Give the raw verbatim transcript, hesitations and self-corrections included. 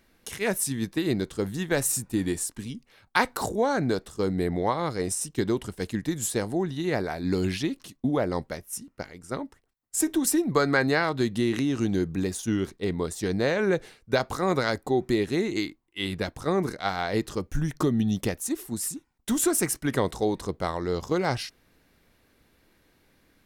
créativité et notre vivacité d'esprit, accroît notre mémoire ainsi que d'autres facultés du cerveau liées à la logique ou à l'empathie, par exemple. C'est aussi une bonne manière de guérir une blessure émotionnelle, d'apprendre à coopérer et, et d'apprendre à être plus communicatif aussi. Tout ça s'explique entre autres par le relâchement